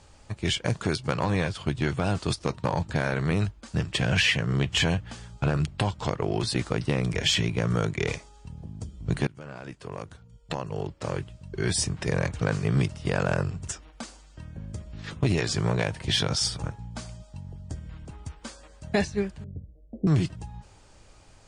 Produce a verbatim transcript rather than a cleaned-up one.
és ekközben ahelyett, hogy ő változtatna akármin, nem csinál semmit se, hanem takarózik a gyengesége mögé. Miközben állítólag tanulta, hogy őszintének lenni mit jelent. Hogy érzi magát, kisasszony? Feszült. Mit?